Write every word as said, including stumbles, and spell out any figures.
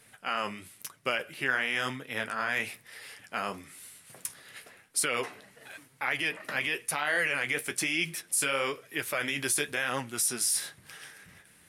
Um, but here I am, and I, um, so I get I get tired and I get fatigued. So if I need to sit down, this is